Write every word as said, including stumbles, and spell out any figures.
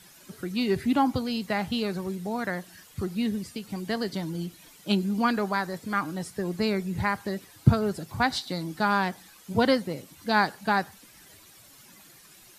for you. If you don't believe that he is a rewarder for you who seek him diligently, and you wonder why this mountain is still there, you have to pose a question. God, what is it? God, God,